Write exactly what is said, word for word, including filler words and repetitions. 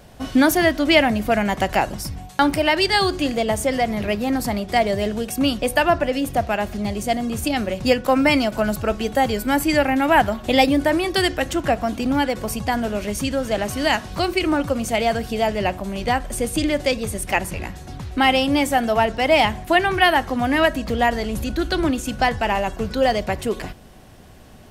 no se detuvieron y fueron atacados. Aunque la vida útil de la celda en el relleno sanitario del Wixmi estaba prevista para finalizar en diciembre y el convenio con los propietarios no ha sido renovado, el Ayuntamiento de Pachuca continúa depositando los residuos de la ciudad, confirmó el comisariado ejidal de la comunidad Cecilio Telles Escárcega. María Inés Sandoval Perea fue nombrada como nueva titular del Instituto Municipal para la Cultura de Pachuca.